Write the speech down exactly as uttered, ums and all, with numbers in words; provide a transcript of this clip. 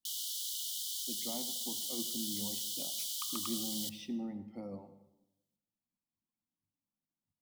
The driver foot opened the oyster, revealing a shimmering pearl.